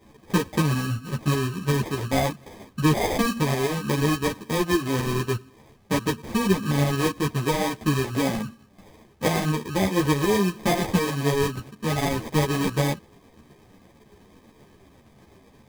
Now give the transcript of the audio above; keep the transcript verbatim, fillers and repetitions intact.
fifteen or so verses about this simpler believeth every word, but the prudent man looketh as all to his done. And that was a really fascinating word when I studied it, that